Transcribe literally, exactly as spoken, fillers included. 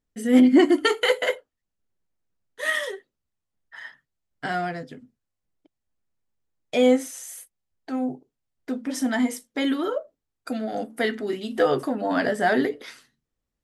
Sí. Ahora yo. ¿Es tu, tu personaje es peludo? ¿Como pelpudito? ¿Como abrazable?